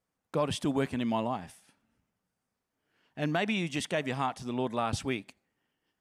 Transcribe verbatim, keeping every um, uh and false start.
God is still working in my life. And maybe you just gave your heart to the Lord last week.